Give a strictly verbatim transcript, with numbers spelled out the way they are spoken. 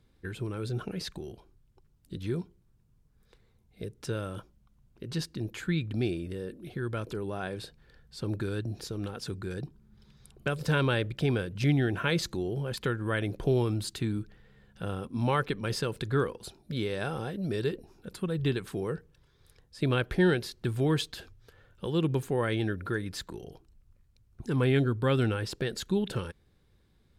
years when I was in high school. Did you? It uh, it just intrigued me to hear about their lives, some good, some not so good. About the time I became a junior in high school, I started writing poems to uh, market myself to girls. Yeah, I admit it. That's what I did it for. See, my parents divorced a little before I entered grade school, and my younger brother and I spent school time